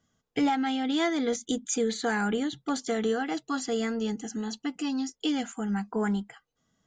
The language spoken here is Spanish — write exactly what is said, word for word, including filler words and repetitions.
La mayoría de los ictiosaurios posteriores poseían dientes más pequeños y de forma cónica.